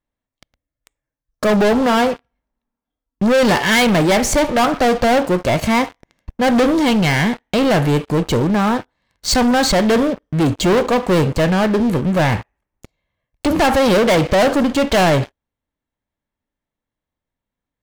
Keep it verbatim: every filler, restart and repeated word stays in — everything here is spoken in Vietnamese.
Câu bốn nói, ngươi là ai mà dám xét đoán tôi tớ của kẻ khác? Nó đứng hay ngã, ấy là việc của chủ nó, song nó sẽ đứng vì Chúa có quyền cho nó đứng vững vàng. Chúng ta phải hiểu đầy tớ của Đức Chúa Trời